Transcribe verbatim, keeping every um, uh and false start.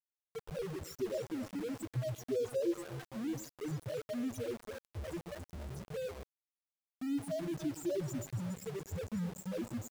Services